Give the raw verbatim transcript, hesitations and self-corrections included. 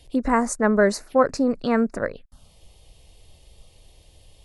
He passed numbers fourteen and three.